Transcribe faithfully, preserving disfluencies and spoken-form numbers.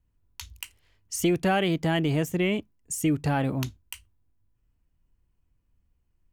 Siwtaare hitaande hesre siwtaare on.